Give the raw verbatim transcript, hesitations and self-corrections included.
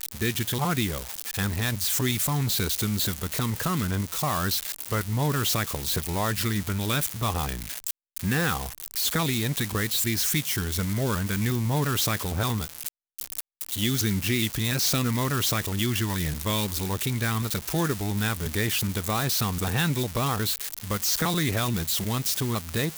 Digital audio and hands-free phone systems have become common in cars, but motorcycles have largely been left behind. Now, Scully integrates these features and more in a new motorcycle helmet. Using G P S on a motorcycle usually involves looking down at a portable navigation device on the handlebars, but Scully Helmets wants to update